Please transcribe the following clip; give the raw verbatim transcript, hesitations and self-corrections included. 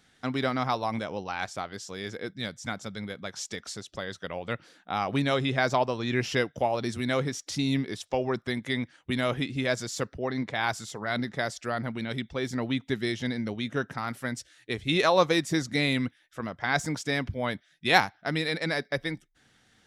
And we don't know how long that will last, obviously. Is it, you know, it's not something that like sticks as players get older. Uh, we know he has all the leadership qualities. We know his team is forward thinking. We know he, he has a supporting cast, a surrounding cast around him. We know he plays in a weak division in the weaker conference. If he elevates his game from a passing standpoint, yeah. I mean, and, and I, I think